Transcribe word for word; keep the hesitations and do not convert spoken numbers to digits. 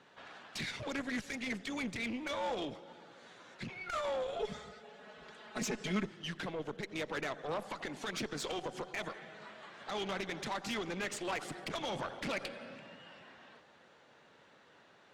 Whatever you're thinking of doing, Dane, no. No. I said, dude, you come over, pick me up right now, or our fucking friendship is over forever. I will not even talk to you in the next life. Come over. Click.